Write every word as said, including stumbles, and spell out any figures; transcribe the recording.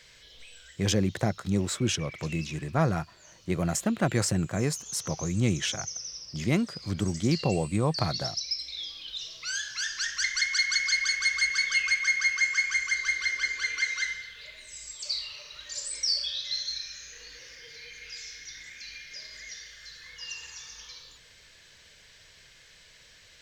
Jeżeli ptak nie usłyszy odpowiedzi rywala, jego następna piosenka jest spokojniejsza. Dźwięk w drugiej połowie opada.